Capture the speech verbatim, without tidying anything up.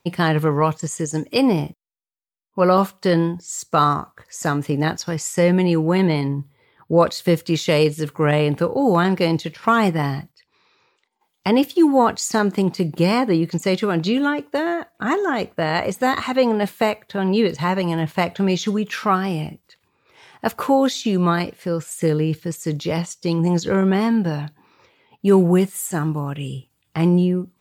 kind of eroticism in it will often spark something. That's why so many women watched Fifty Shades of Grey and thought, oh, I'm going to try that. And if you watch something together, you can say to one, do you like that? I like that. Is that having an effect on you? It's having an effect on me. Should we try it? Of course, you might feel silly for suggesting things. Remember, you're with somebody and you